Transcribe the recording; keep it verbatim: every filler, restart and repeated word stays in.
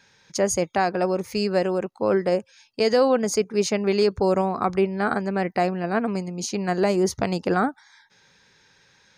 Set ஆகலை, ஒரு fever, ஒரு கோல்டு, ஏதோ ஒன்று சிச்சுவேஷன், வெளியே போகிறோம் அப்படின்னா அந்த மாதிரி டைம்லலாம் நம்ம இந்த மிஷின் நல்லா யூஸ் பண்ணிக்கலாம்.